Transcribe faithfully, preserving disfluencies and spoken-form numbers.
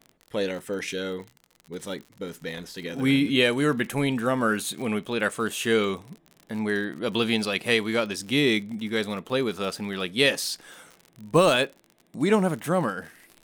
played our first show with like both bands together. We yeah, we were between drummers when we played our first show, and we're Oblivion's like, "Hey, we got this gig. You guys want to play with us?" And we were like, "Yes," but we don't have a drummer.